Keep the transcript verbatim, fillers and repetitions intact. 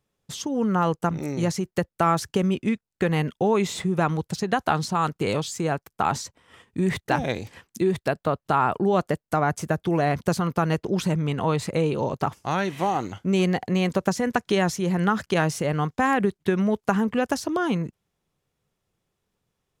suunnalta mm. ja sitten taas Kemi ykkönen olisi hyvä, mutta se datan saanti ei ole sieltä taas yhtä, yhtä tota, luotettava, että sitä tulee, että sanotaan, että useammin olisi ei oota. Aivan. Niin, niin tota, sen takia siihen Nahkiaiseen on päädytty, mutta hän kyllä tässä main